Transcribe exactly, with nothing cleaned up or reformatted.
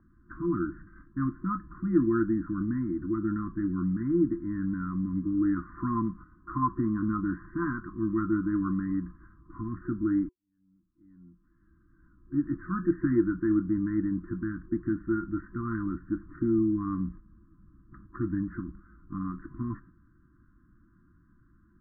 colors. Now, it's not clear where these were made, whether or not they were made in uh, Mongolia from copying another set, or whether they were made possibly in, in it, it's hard to say that they would be made in Tibet, because the, the style is just too um, provincial. Uh, it's possible